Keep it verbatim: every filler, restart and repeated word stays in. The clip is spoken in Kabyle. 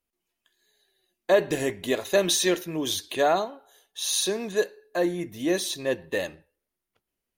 Ad d-heyyiɣ tamsirt n uzekka send ad yi-d-yas naddam.